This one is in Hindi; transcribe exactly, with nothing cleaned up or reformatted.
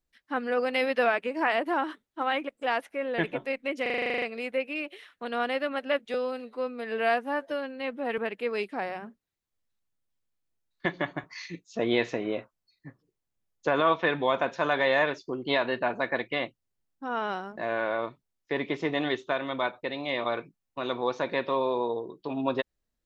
हम लोगों ने भी दबा के खाया था। हमारी क्लास के लड़के तो इतने जंगली थे कि उन्होंने तो मतलब जो उनको मिल रहा था तो उन्हें भर भर के वही खाया। सही है सही है। चलो फिर, बहुत अच्छा लगा यार स्कूल की यादें ताज़ा करके। हाँ। आ, फिर किसी दिन विस्तार में बात करेंगे, और मतलब हो सके तो तुम मुझे